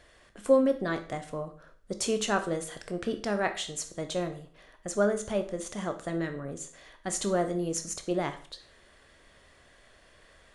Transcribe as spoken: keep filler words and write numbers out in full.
Before midnight, therefore, the two travellers had complete directions for their journey, as well as papers to help their memories as to where the news was to be left.